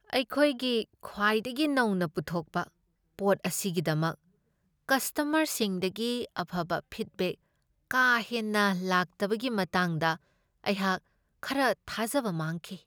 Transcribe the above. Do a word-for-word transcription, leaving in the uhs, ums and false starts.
ꯑꯩꯈꯣꯏꯒꯤ ꯈ꯭ꯋꯥꯏꯗꯒꯤ ꯅꯧꯅ ꯄꯨꯊꯣꯛꯄ ꯄꯣꯠ ꯑꯁꯤꯒꯤꯗꯃꯛ ꯀꯁꯇꯃꯔꯁꯤꯡꯗꯒꯤ ꯑꯐꯕ ꯐꯤꯗꯕꯦꯛ ꯀꯥ ꯍꯦꯟꯅ ꯂꯥꯛꯇꯕꯒꯤ ꯃꯇꯥꯡꯗ ꯑꯩꯍꯥꯛ ꯈꯔ ꯊꯥꯖꯕ ꯃꯥꯡꯈꯤ ꯫